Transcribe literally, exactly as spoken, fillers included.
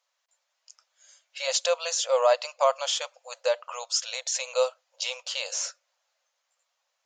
He established a writing partnership with that group's lead singer, Jim Keys.